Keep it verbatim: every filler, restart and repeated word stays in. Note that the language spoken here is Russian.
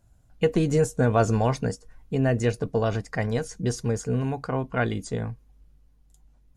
Это единственная возможность и надежда положить конец бессмысленному кровопролитию.